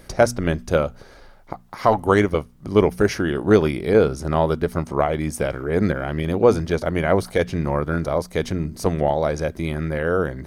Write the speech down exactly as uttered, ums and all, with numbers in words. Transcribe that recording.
testament to how great of a little fishery it really is and all the different varieties that are in there. I mean, it wasn't just, I mean, I was catching northerns, I was catching some walleyes at the end there, and